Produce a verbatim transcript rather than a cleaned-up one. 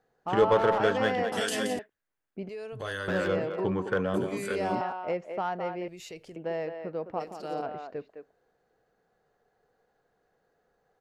Kleopatra Aa, plajına evet, gittik. evet. Biliyorum. Bayağı Ee, güzel. bu Kumu falan. güya efsanevi bir şekilde Kleopatra işte